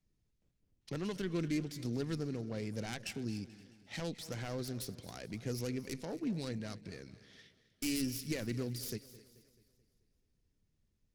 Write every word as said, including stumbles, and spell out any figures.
I don't know if they're going to be able to deliver them in a way that actually helps the housing supply, because like if, if all we wind up in is, yeah, they build